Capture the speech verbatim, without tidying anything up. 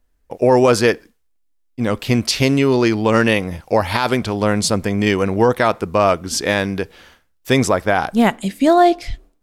Or was it, you know, continually learning or having to learn something new and work out the bugs and things like that? Yeah, I feel like